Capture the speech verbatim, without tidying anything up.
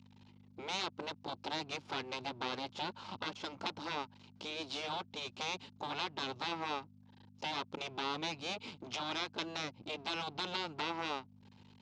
मैं अपने पुत्तरै गी फड़ने दे बारे च आशंकत हा की जे ओह् टीके कोला डरदा हा ते अपनी बाह्में गी जोरै कन्नै इद्धर उद्धर ल्हांदा हा।